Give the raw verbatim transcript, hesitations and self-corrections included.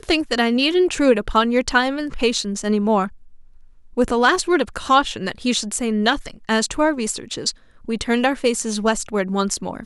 think that I need intrude upon your time and patience any more." With a last word of caution that he should say nothing as to our researches, we turned our faces westward once more.